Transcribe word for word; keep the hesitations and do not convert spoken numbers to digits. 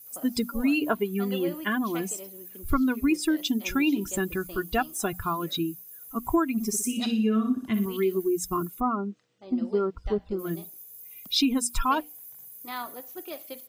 the degree of a Jungian analyst from the Research and Training Center for Depth Psychology, according to C G Jung and Marie-Louise von Franz in Zurich, Switzerland. She has taught... Okay. Now, let's look at